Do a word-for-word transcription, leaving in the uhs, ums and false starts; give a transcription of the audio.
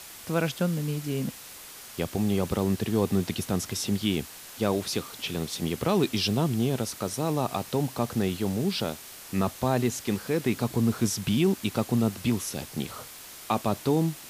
новорожденными идеями. Я помню, я брал интервью одной дагестанской семьи. Я у всех членов семьи брал, и жена мне рассказала о том, как на ее мужа напали скинхеды, и как он их избил, и как он отбился от них. А потом